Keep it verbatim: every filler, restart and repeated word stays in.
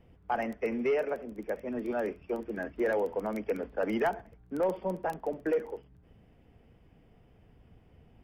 para entender las implicaciones de una decisión financiera o económica en nuestra vida no son tan complejos.